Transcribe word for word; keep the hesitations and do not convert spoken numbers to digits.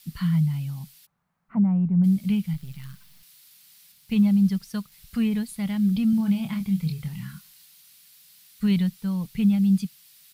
바하나요. 하나의 이름은 레갑이라. 베냐민 족속 부에롯 사람 림몬의 아들들이더라. 부에롯도 베냐민 집